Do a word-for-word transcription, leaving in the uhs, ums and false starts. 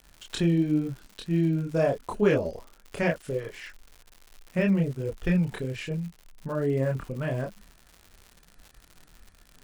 to to that quill, Catfish. Hand me the pincushion, Marie Antoinette.